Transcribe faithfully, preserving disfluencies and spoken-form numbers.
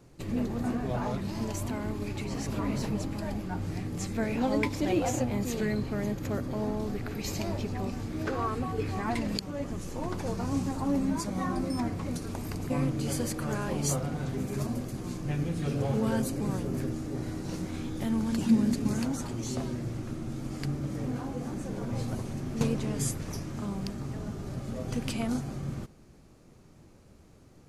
The star where Jesus Christ was born. It's a very holy place and it's very important for all the Christian people. Here Jesus Christ was born. And when he was born, they just um, took him